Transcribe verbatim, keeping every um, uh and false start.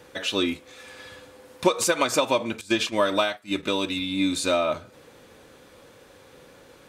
actually put set myself up in a position where I lack the ability to use uh,